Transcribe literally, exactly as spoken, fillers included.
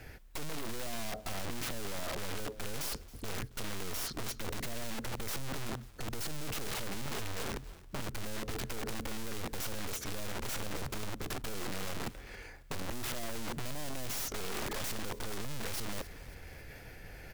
cómo llegué a, a Arifa y a, a WordPress, eh, como les, les platicaba, empecé, empecé mucho de hobby, eh, de tener un poquito de contenido y empezar a investigar, empezar a invertir un poquito de dinero en, en Arifa y no nada más eh, haciendo trading, eso me...